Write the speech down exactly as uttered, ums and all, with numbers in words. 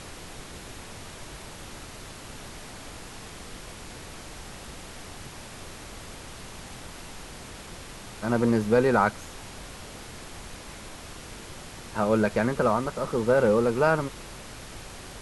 انا بالنسبه لي العكس. هقول لك، يعني انت لو عندك اخ صغير هيقول لك لا انا